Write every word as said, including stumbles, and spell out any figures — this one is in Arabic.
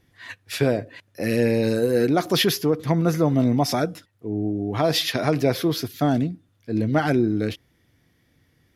فاللقطة شو استوت؟ هم نزلوا من المصعد وهالجاسوس الثاني اللي مع